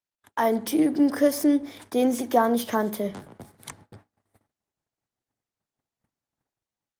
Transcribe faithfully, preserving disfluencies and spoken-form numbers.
Einen Typen küssen, den sie gar nicht kannte.